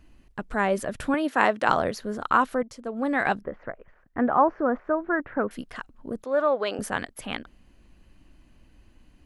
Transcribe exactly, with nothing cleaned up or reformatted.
A prize of twenty-five dollars was offered to the winner of this race, and also a silver trophy cup with little wings on its handle.